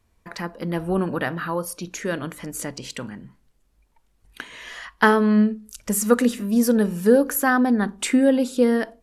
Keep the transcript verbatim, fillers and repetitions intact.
habe, in der Wohnung oder im Haus die Türen und Fensterdichtungen. Ähm, das ist wirklich wie so eine wirksame, natürliche